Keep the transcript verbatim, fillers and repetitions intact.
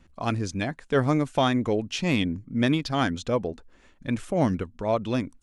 On his neck there hung a fine gold chain, many times doubled, and formed of broad length.